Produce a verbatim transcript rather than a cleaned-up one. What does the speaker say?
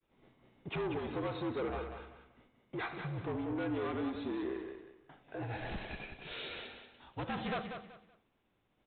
今日も忙しいから休むとみんなに悪いし、私が